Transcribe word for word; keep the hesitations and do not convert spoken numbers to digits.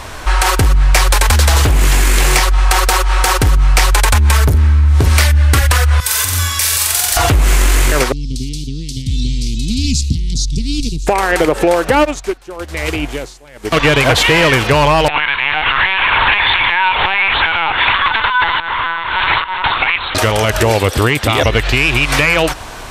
Far into the floor goes to Jordan, and he just slammed it. Getting a steal, he's going all the way. He's going to let go of a three, top yep. of the key. He nailed.